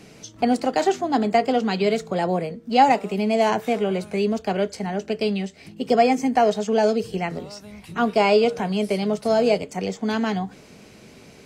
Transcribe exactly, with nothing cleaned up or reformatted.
En nuestro caso es fundamental que los mayores colaboren y ahora que tienen edad de hacerlo les pedimos que abrochen a los pequeños y que vayan sentados a su lado vigilándoles, aunque a ellos también tenemos todavía que echarles una mano